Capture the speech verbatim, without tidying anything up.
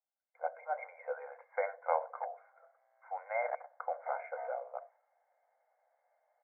La prima divisa del Central Coast fu navy con fascia gialla.